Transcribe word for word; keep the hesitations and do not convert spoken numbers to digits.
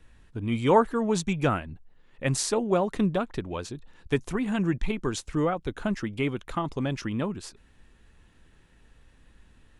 The New Yorker was begun, and so well conducted was it that three hundred papers throughout the country gave it complimentary notices.